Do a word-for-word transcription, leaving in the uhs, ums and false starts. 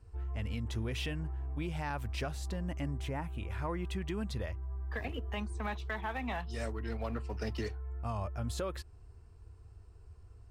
And Intuition, we have Justin and Jackie. How are you two doing today? Great. Thanks so much for having us. Yeah, we're doing wonderful. Thank you. Oh, I'm so excited.